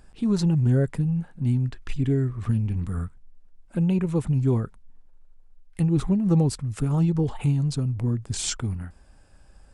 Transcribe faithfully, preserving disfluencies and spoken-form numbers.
He was an American named Peter Vredenburgh, a native of New York, and was one of the most valuable hands on board the schooner.